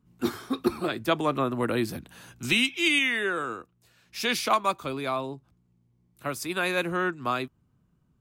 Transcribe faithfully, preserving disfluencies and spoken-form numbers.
I double underline the word oizen. The ear. Shishama koilial. Har Sinai that heard my